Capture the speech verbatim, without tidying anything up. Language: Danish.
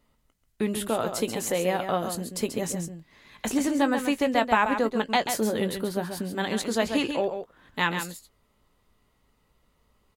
ønsker og ting og sager og sådan ting, jeg sådan... Altså ligesom da man fik den der Barbie-dukke, man altid havde ønsket sig. Sådan, man har ønsket sig et helt år nærmest.